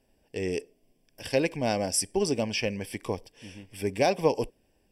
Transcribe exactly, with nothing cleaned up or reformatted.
חלק מה, מהסיפור זה גם שהן מפיקות. Mm-hmm. וגל כבר